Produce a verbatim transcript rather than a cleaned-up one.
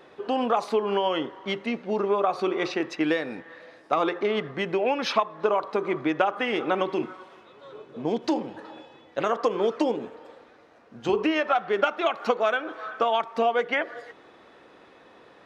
নতুন রাসূল নই, ইতিপূর্বেও রাসূল এসেছিলেন। তাহলে এই বিদউন শব্দের অর্থ কি বিদাতি না নতুন? নতুন, এটার অর্থ নতুন। যদি এটা বেদাতি অর্থ করেন তো অর্থ হবে কি